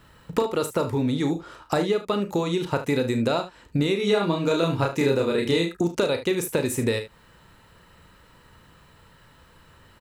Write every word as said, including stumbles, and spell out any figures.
ಉಪಪ್ರಸ್ಥಭೂಮಿಯು ಅಯ್ಯಪ್ಪನ್ ಕೋಯಿಲ್ ಹತ್ತಿರದಿಂದ ನೇರಿಯಾಮಂಗಲಂ ಹತ್ತಿರದವರೆಗೆ ಉತ್ತರಕ್ಕೆ ವಿಸ್ತರಿಸಿದೆ.